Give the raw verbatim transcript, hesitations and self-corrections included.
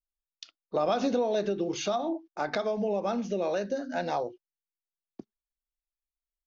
La base de l'aleta dorsal acaba molt abans de l'aleta anal.